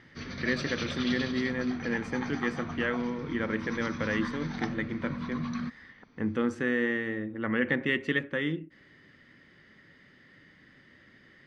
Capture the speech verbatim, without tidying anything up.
trece, catorce millones viven en, en el centro, que es Santiago y la región de Valparaíso, que es la quinta región. Entonces, la mayor cantidad de Chile está ahí.